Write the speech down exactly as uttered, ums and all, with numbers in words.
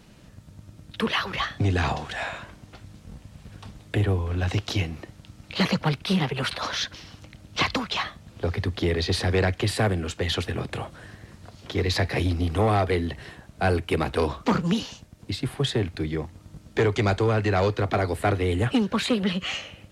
Tu Laura. Mi Laura. Pero, ¿la de quién? La de cualquiera de los dos. La tuya. Lo que tú quieres es saber a qué saben los besos del otro. Quieres a Caín y no a Abel, al que mató. Por mí. ¿Y si fuese el tuyo? ¿Pero que mató al de la otra para gozar de ella? Imposible.